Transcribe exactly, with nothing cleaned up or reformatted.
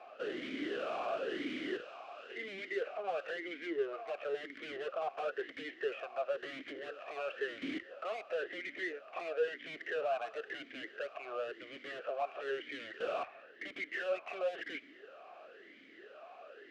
Even with your uh, Tango Zero, Alpha eighty-three, we're off at the space station, Alpha eighty-one R C. Alpha eighty-three, uh, Air South Carolina, good to see you. Thank you, uh, D B S one zero zero. P P Charlie two Oscar.